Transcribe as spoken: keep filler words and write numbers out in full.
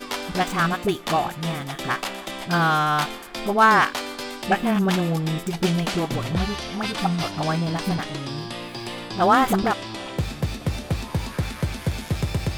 ประชามติก่อนเนี่ยนะคะเพราะว่ารัฐธรรมนูญจริงๆในตัวบทไม่ได้ไม่ได้กำหนดเอาไว้ในลักษณะนี้แต่ว่าสำหรับ